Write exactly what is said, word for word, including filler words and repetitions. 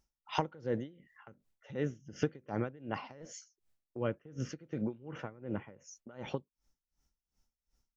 حركة زي دي هتهز ثقة عماد النحاس، وهتهز ثقة الجمهور في عماد النحاس. ده هيحط